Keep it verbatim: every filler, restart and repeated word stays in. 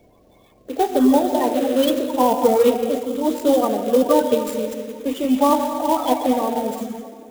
Because the most ideal way to cooperate is to do so on a global basis, which involves all economies.